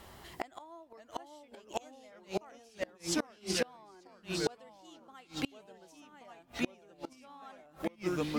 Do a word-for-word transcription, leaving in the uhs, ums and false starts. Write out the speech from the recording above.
And all were questioning in their hearts John, whether he might be the Messiah. John